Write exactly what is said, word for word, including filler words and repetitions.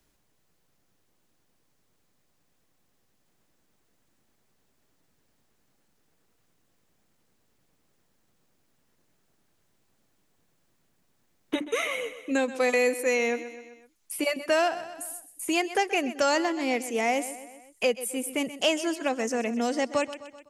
No puede ser. Siento, siento que en todas las universidades existen esos profesores. No sé por qué.